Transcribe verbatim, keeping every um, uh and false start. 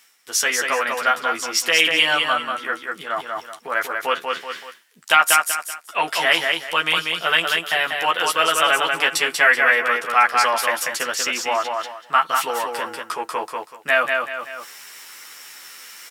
to say you're going into that noisy stadium and you're, you're you know, whatever. But, but that's, that's okay by me, I think. Um, but as well as that, I wouldn't get too carried away about the Packers offense until I see what Matt LaFleur can cook. Now,